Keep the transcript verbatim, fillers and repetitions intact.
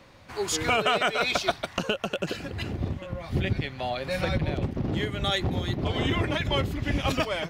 All school aviation. Flipping Martin, flipping out. Urinate my... I will urinate my flipping underwear.